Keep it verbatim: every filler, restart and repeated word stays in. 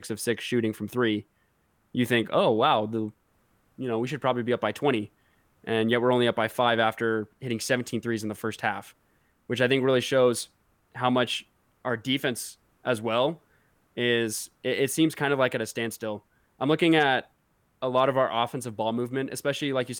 of six shooting from three, you think, oh, wow, the, you know, we should probably be up by twenty. And yet we're only up by five after hitting seventeen threes in the first half, which I think really shows how much our defense as well is, it, it seems kind of like at a standstill. I'm looking at a lot of our offensive ball movement, especially like you